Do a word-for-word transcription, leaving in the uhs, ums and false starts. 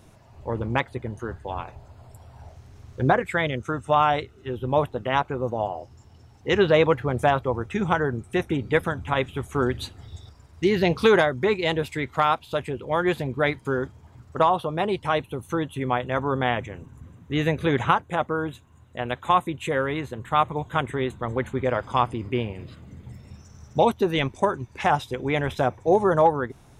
or the Mexican fruit fly. The Mediterranean fruit fly is the most adaptive of all. It is able to infest over two hundred fifty different types of fruits. These include our big industry crops such as oranges and grapefruit, but also many types of fruits you might never imagine. These include hot peppers and the coffee cherries and tropical countries from which we get our coffee beans. Most of the important pests that we intercept over and over again